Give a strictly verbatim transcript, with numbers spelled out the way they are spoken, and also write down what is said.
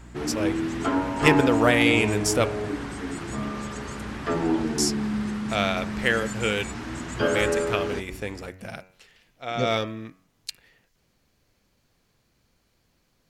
It's like him in the rain and stuff. Uh, Parenthood, romantic comedy, things like that. Um,